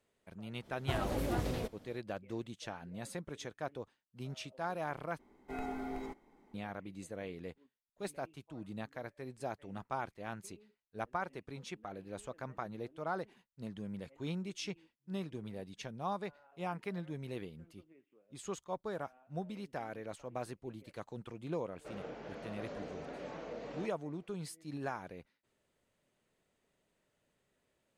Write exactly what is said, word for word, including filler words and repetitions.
Netanyahu, al potere da dodici anni, ha sempre cercato di incitare a razzismo gli arabi di Israele. Questa attitudine ha caratterizzato una parte, anzi la parte principale della sua campagna elettorale nel duemilaquindici, nel duemiladiciannove e anche nel duemilaventi. Il suo scopo era mobilitare la sua base politica contro di loro al fine di ottenere più voti. Lui ha voluto instillare